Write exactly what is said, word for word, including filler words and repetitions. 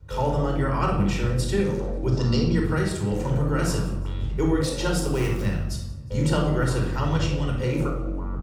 Call them on your auto insurance too, with the Name Your Price tool from Progressive. It works just the way it sounds. You tell Progressive how much you want to pay for